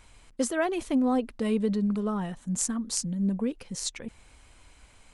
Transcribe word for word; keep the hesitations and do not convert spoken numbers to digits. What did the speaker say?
Is there anything like David and Goliath and Samson in the Greek history?